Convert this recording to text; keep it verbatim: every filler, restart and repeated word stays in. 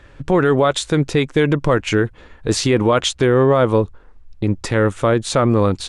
Porter watched them take their departure as he had watched their arrival, in terrified somnolence.